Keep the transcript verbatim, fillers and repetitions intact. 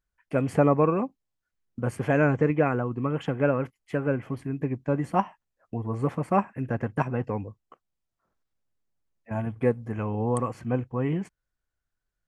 كام سنه بره. بس فعلا هترجع لو دماغك شغاله وعرفت تشغل الفلوس اللي انت جبتها دي صح وتوظفها صح، انت هترتاح بقيت عمرك. يعني بجد لو هو راس مال كويس.